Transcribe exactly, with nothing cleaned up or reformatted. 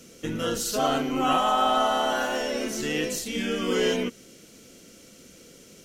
In the sunrise, it's you and